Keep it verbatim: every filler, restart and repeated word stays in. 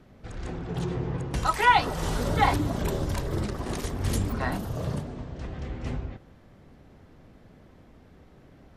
Okay, set. Okay.